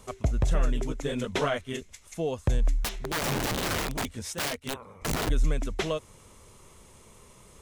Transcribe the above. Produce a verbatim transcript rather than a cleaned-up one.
of the tourney within the bracket. Fourth and we can stack it. Niggas meant to pluck.